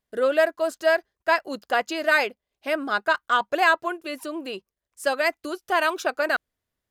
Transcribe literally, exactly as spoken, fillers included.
Rollercoaster काय उदकाची ride हें म्हाका आपलेआपूण वेंचूंक दी, सगळें तूंच थारावंक शकना.